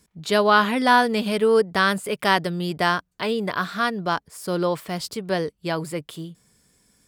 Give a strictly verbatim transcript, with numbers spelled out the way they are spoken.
Jawaharlal Nehru dance ꯑꯦꯀꯥꯗꯃꯤꯗ ꯑꯩꯅ ꯑꯍꯥꯟꯕ solo festival ꯌꯥꯎꯖꯈꯤ꯫